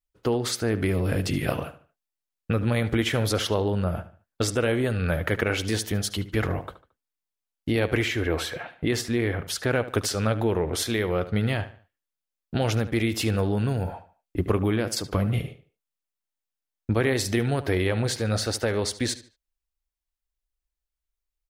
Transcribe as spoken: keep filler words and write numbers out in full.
толстое белое одеяло. Над моим плечом зашла луна, здоровенная, как рождественский пирог. Я прищурился. Если вскарабкаться на гору слева от меня, можно перейти на луну и прогуляться по ней. Борясь с дремотой, я мысленно составил список